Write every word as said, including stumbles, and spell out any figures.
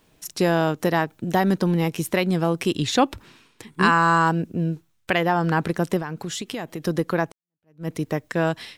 teda dajme tomu nejaký stredne veľký e-shop mm. a predávam napríklad tie vankušiky a tieto dekoratívne predmety, tak